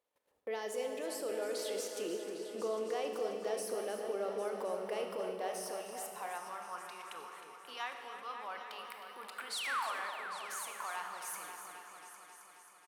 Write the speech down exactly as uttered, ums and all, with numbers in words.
ৰাজেন্দ্ৰ চোলৰ সৃষ্টি গংগাইকোণ্ডা চোলাপুৰমৰ গংগাইকোণ্ডা চলিছভাৰামৰ মন্দিৰটো ইয়াৰ পূৰ্বৱৰ্তীক উৎকৃষ্ট কৰাৰ উদ্দেশ্যে কৰা হৈছিল।